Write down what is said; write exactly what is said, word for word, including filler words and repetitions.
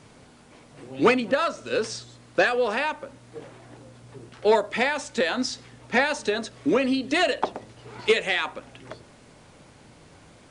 When he does this, that will happen. Or past tense, past tense, when he did it, it happened.